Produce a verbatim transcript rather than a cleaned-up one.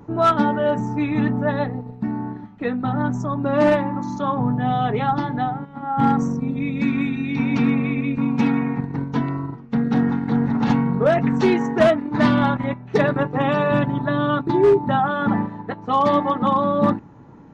a decirte que más o menos sonarían así. No existe nadie que me dé ni la mitad de todo lo